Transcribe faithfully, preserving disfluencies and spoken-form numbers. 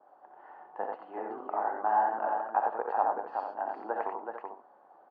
that you are a man of adequate talent and little, little